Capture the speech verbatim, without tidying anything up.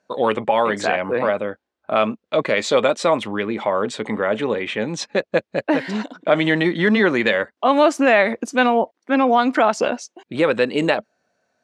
or the bar exactly. exam, rather. Um, okay, so that sounds really hard. So congratulations. I mean, you're ne- you're nearly there. Almost there. It's been a it's been a long process. Yeah, but then in that